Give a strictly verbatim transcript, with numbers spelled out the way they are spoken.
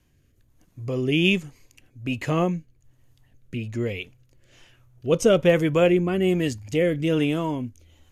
Believe, become, be great. What's up, everybody? My name is Derek DeLeon.